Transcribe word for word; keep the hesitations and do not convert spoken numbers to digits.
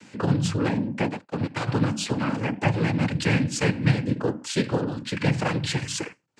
Consulente del Comitato Nazionale per le Emergenze Medico-Psicologiche francese.